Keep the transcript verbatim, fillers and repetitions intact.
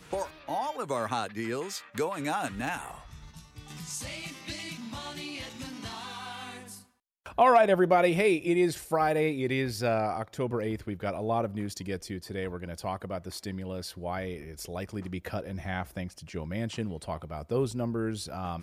For all of our hot deals going on now. Save big money at Menards. All right, everybody. Hey, it is Friday. It is uh, October eighth. We've got a lot of news to get to today. We're going to talk about the stimulus, why it's likely to be cut in half thanks to Joe Manchin. We'll talk about those numbers. Um,